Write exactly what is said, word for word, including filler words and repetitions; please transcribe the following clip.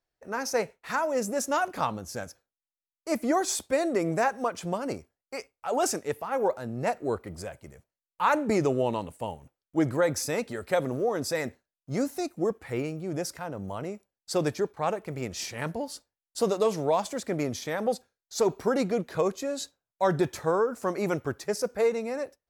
And I say, how is this not common sense? If you're spending that much money, it, listen, if I were a network executive, I'd be the one on the phone with Greg Sankey or Kevin Warren saying, you think we're paying you this kind of money so that your product can be in shambles? So that those rosters can be in shambles? So pretty good coaches are deterred from even participating in it?